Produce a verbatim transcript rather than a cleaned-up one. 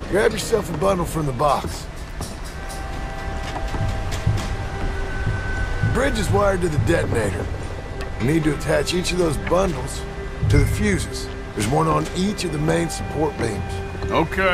Grab yourself a bundle from the box. The bridge is wired to the detonator. We need to attach each of those bundles to the fuses. There's one on each of the main support beams. Okay.